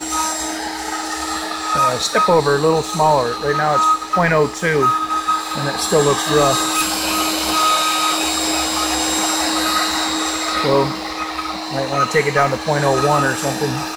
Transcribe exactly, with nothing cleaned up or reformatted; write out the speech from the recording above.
uh, step over a little smaller. Right now it's point oh two, and it still looks rough. So might want to take it down to point oh one or something.